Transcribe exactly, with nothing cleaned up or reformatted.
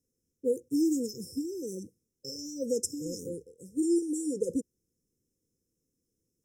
They're eating at home all the time. Who knew that people